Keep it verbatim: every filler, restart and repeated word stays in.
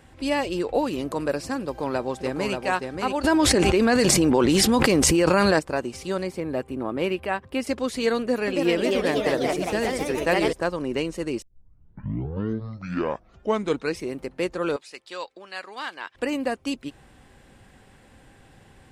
Y hoy en Conversando con la Voz de América, abordamos el tema del simbolismo que encierran las tradiciones en Latinoamérica que se pusieron de relieve durante la visita del secretario estadounidense de Colombia, cuando el presidente Petro le obsequió una ruana, prenda típica